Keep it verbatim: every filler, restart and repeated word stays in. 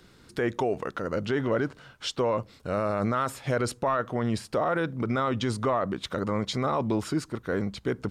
take over, когда Джей говорит, что uh, нас had a spark when you started, but now you're just garbage. Когда он начинал, был с искоркой, но теперь ты